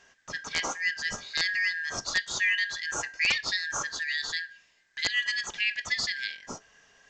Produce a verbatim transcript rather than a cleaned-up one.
To test Ranger's handling this chip shortage and supply chain situation better than its competition has.